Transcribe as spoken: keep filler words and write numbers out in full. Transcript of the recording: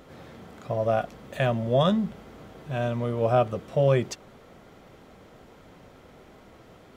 Call that M one, and we will have the pulley